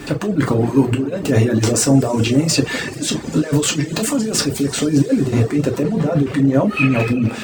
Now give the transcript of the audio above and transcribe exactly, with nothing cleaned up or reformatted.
pública ou, ou durante a realização da audiência, isso leva o sujeito a fazer as reflexões dele, de repente até mudar de opinião em algum